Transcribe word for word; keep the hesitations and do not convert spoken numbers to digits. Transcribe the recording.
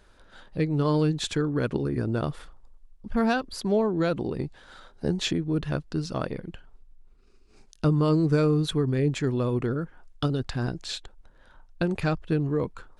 acknowledged her readily enough, perhaps more readily than she would have desired. Among those were Major Loder, unattached, and Captain Rook,